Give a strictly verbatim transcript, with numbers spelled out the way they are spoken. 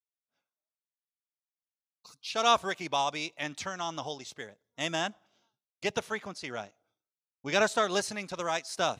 Shut off Ricky Bobby and turn on the Holy Spirit. Amen? Get the frequency right. We got to start listening to the right stuff.